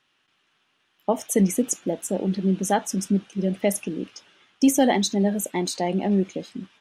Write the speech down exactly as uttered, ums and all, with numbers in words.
Oft sind die Sitzplätze unter den Besatzungsmitgliedern festgelegt, dies soll ein schnelleres Einsteigen ermöglichen.